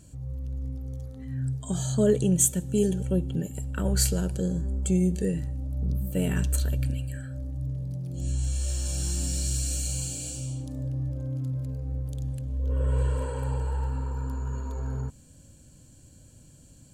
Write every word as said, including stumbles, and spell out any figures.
Og hold en stabil rytme af afslappede, dybe vejrtrækninger.